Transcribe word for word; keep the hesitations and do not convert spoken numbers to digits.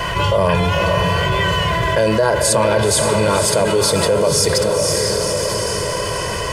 Um, and that song, I just would not stop listening to it about six times.